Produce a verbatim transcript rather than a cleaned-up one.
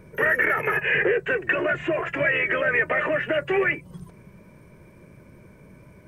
Программа, этот голосок в твоей голове похож на твой?